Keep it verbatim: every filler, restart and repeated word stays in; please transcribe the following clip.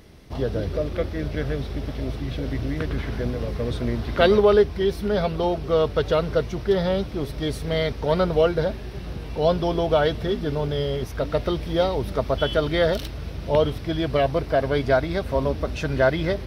किया जाए। कल का केस जो है उसकी कुछ इन्वेस्टिगेशन भी हुई है जो शुक्रिया वाकवा सुनील जी? कल वाले केस में हम लोग पहचान कर चुके हैं कि उस केस में कौन इन्वॉल्व है, कौन दो लोग आए थे जिन्होंने इसका कत्ल किया, उसका पता चल गया है और उसके लिए बराबर कार्रवाई जारी है, फॉलो अप एक्शन जारी है।